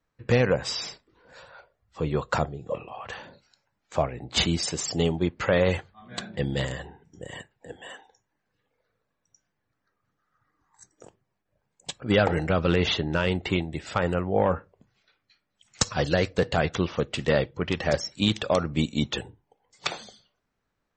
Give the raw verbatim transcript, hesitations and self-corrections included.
prepare us for your coming, O Lord. For in Jesus' name we pray. Amen. Amen. Amen. Amen. We are in Revelation nineteen, the final war. I like the title for today. I put it as Eat or Be Eaten.